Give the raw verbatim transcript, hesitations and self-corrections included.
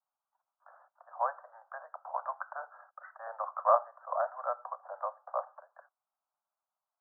Die heutigen Billigprodukte bestehen doch quasi zu hundert Prozent aus Plastik.